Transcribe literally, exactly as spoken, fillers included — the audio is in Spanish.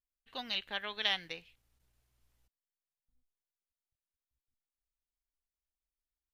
con el carro grande.